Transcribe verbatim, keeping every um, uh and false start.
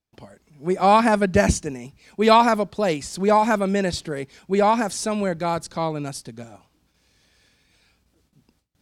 part. We all have a destiny. We all have a place. We all have a ministry. We all have somewhere God's calling us to go.